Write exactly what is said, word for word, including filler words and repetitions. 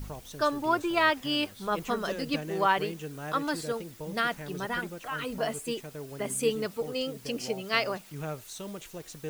ꯀꯝꯕꯣꯗꯤꯌꯥꯒꯤ ꯃꯐꯝ ꯑꯗꯨꯒꯤ ꯄꯨꯋꯥꯔꯤ ꯑꯃꯁꯨꯡ ꯅꯥꯠꯀꯤ ꯃꯔꯥꯡ ꯀꯥꯏꯕ ꯑꯁꯤ ꯇꯁꯦꯡꯅ ꯄꯨꯛꯅꯤꯡ ꯆꯤꯡꯁꯤꯟꯅꯤꯡꯉꯥꯏ ꯑꯣꯏ꯫